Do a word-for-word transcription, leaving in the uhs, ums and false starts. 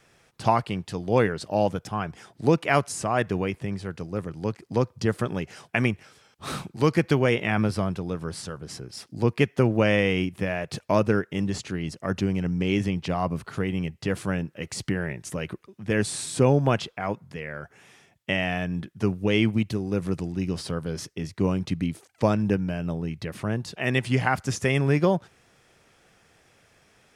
talking to lawyers all the time. Look outside the way things are delivered. Look, look differently. I mean, look at the way Amazon delivers services. Look at the way that other industries are doing an amazing job of creating a different experience. Like, there's so much out there, and the way we deliver the legal service is going to be fundamentally different. And if you have to stay in legal,